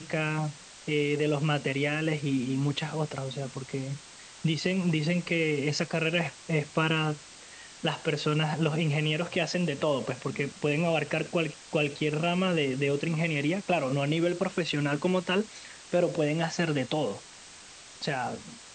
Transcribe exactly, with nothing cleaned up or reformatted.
eh, de los materiales y, y muchas otras, o sea, porque dicen, dicen que esa carrera es, es para las personas, los ingenieros que hacen de todo, pues porque pueden abarcar cual, cualquier rama de, de otra ingeniería, claro, no a nivel profesional como tal, pero pueden hacer de todo. O sea,